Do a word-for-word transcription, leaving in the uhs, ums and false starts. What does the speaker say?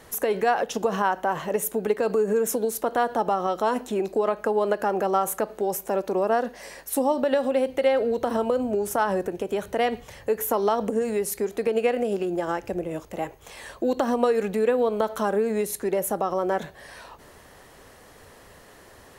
Скайга чугахата республика быгыр сулуспата табағаға кейін коракка оны кангаласка посттары тұрарар. Сухал бөлі хүлеттері ұтағымын Муса ағытын кетектірі, ұқсаллақ бұғы өскүртігенігер нәйленеға көмілі өқтірі. Ұтағыма үрдірі онына қары өскүре сабағланар.